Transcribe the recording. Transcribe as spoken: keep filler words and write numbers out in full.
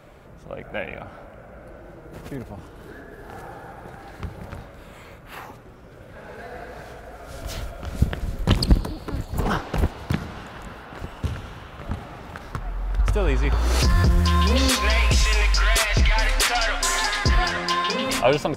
It's like, there you go. Beautiful. Still easy. I just